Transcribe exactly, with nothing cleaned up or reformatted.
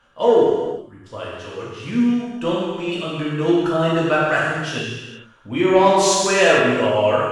"Oh," replied George, "you don't be under no kind of apprehension. We're all square, we are.